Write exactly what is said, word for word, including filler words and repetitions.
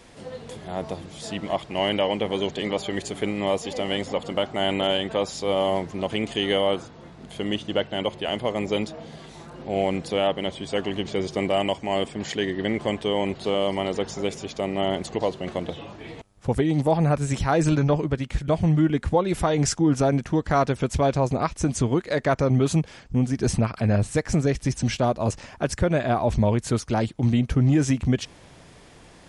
ja, sieben, acht, neun darunter versucht, irgendwas für mich zu finden, was ich dann wenigstens auf dem Backnine äh, irgendwas äh, noch hinkriege, weil für mich die Backnine doch die einfacheren sind. Und ja, äh, bin natürlich sehr glücklich, dass ich dann da nochmal fünf Schläge gewinnen konnte und äh, meine sechsundsechzig dann äh, ins Clubhaus bringen konnte. Vor wenigen Wochen hatte sich Heisele noch über die Knochenmühle Qualifying School seine Tourkarte für zweitausendachtzehn zurückergattern müssen. Nun sieht es nach einer sechsundsechzig zum Start aus, als könne er auf Mauritius gleich um den Turniersieg mit